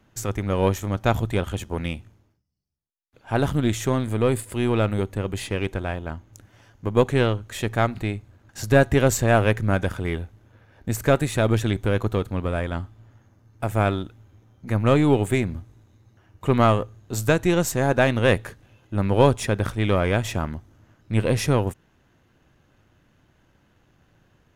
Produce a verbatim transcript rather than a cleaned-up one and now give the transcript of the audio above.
סרטים לראש ומתח אותי על חשבוני. הלכנו לישון ולא הפריעו לנו יותר בשארית הלילה. בבוקר, כשקמתי, שדה התירס היה ריק מהדחליל. נזכרתי שאבא שלי פירק אותו אתמול בלילה. אבל גם לא היו עורבים. כלומר, שדה התירס היה עדיין ריק, למרות שהדחליל לא היה שם. נראה שהעורבים...